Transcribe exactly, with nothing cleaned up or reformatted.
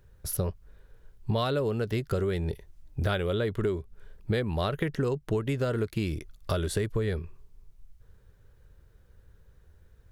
సం మాలో ఉన్నతి కరువైంది. దానివల్ల ఇప్పుడు మేం మార్కెట్లో పోటీదారులకి అలుసైపోయాం.